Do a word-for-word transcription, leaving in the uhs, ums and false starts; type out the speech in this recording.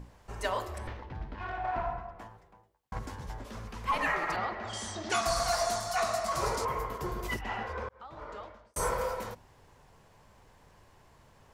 Dog. Pedigree dog. Old dog.